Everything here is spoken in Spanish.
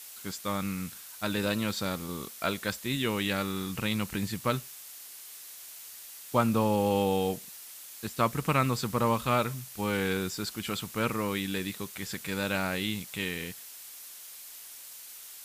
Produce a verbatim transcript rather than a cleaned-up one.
que están aledaños al, al castillo y al reino principal. Cuando estaba preparándose para bajar, pues escuchó a su perro y le dijo que se quedara ahí, que